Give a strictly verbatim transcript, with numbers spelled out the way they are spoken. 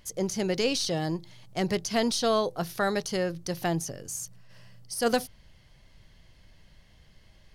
intimidation, and potential affirmative defenses. So the